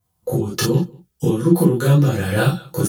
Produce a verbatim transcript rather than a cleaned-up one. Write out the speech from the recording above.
Kuuto orurikuruga Mbarara